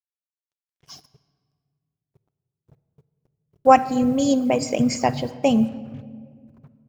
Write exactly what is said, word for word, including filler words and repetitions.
What do you mean by saying such a thing?